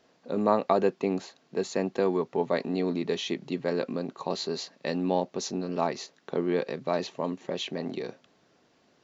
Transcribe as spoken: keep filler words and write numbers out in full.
among other things the centre will provide new leadership development courses and more personalised career advice from freshman year